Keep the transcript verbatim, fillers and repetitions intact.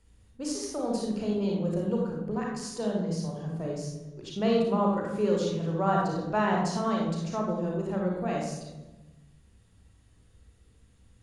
Missus Thornton came in with a look of black sternness on her face, which made Margaret feel she had arrived at a bad time to trouble her with her request.